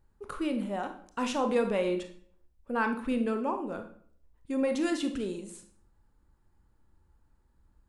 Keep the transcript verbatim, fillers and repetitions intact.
Queen here, I shall be obeyed. When I am queen no longer, you may do as you please.